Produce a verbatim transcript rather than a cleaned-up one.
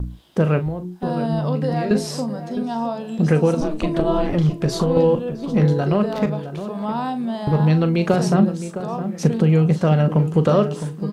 terremoto eh, och det är sånne ting jeg har lyst til å snakke om. Empezó en la noche, durmiendo en mi casa, excepto yo que estaba en el computador.